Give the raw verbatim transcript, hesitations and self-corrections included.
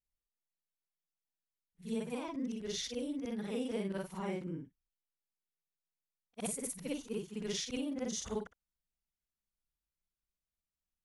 Wir werden die bestehenden Regeln befolgen. Es ist wichtig, die bestehenden Strukturen